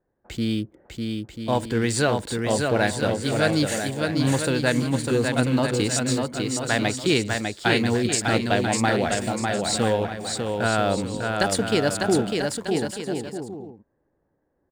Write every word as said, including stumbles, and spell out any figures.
P P P of the result of, the result of what I've done. Even if even if most of the time most of the time unnoticed unnoticed by my kids, by my kids, I know it's not by my wife. My wife. So so um, that's okay. That's cool. That's okay. That's cool. That's cool.